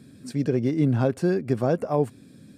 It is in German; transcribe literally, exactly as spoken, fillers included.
rechtswidrige Inhalte, Gewalt auf